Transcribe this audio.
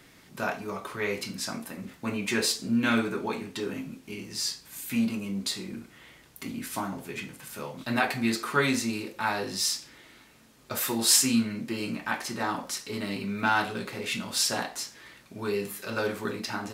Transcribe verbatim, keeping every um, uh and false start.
that you are creating something, when you just know that what you're doing is feeding into the final vision of the film. And that can be as crazy as a full scene being acted out in a mad location or set with a load of really talented